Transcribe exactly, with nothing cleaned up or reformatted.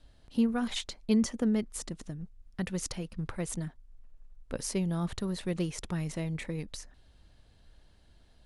He rushed into the midst of them and was taken prisoner, but soon after was released by his own troops.